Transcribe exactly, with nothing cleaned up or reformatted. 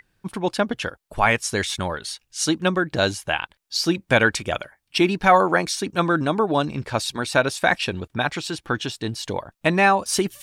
comfortable temperature, quiets their snores. Sleep Number does that. Sleep better together. J D Power ranks Sleep Number number one in customer satisfaction with mattresses purchased in-store. And now, save